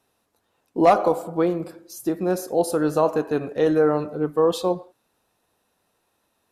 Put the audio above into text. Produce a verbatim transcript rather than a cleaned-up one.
Lack of wing stiffness also resulted in aileron reversal.